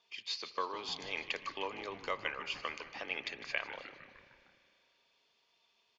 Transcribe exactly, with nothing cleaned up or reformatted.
It's the borough's name to colonial governors from the Pennington family.